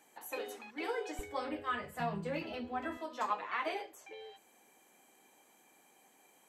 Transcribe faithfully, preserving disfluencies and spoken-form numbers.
So it's really just floating on its own, doing a wonderful job at it.